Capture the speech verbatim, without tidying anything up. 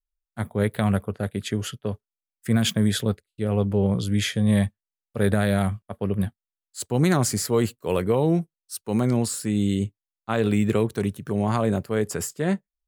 ako account, ako taký, či už sú to finančné výsledky alebo zvýšenie predaja a podobne. Spomínal si svojich kolegov, spomenul si aj lídrov, ktorí ti pomáhali na tvojej ceste.